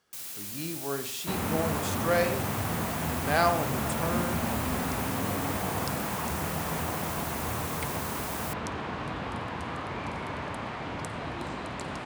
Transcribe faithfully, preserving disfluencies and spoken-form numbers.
For ye were as sheep going astray, and now in the turn